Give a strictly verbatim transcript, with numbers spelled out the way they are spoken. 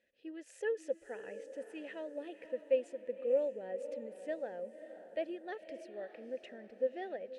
He was so surprised to see how like the face of the girl was to Missillo that he left his work and returned to the village.